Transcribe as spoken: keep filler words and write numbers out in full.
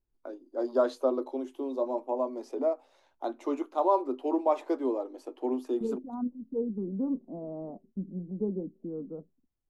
Yani yaşlarla konuştuğun zaman falan mesela hani çocuk tamam da torun başka diyorlar mesela. Torun sevgisi. Geçen bir şey duydum. E, dizide geçiyordu.